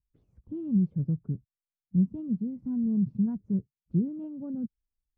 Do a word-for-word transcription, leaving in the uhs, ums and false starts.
ピスケーに所属。にせんじゅうさんねんしがつ、じゅうねんごの